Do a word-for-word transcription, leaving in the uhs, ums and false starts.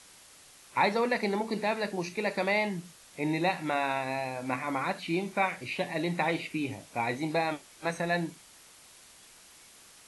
عايز اقول لك ان ممكن تقابلك مشكله كمان، ان لا ما ما ما عادش ينفع الشقه اللي انت عايش فيها، فعايزين بقى مثلا